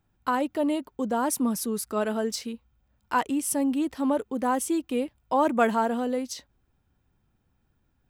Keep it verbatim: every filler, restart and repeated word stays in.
आइ कनेक उदास महसूस कऽ रहल छी आ ई सङ्गीत हमर उदासीकेँ आओर बढ़ा रहल अछि।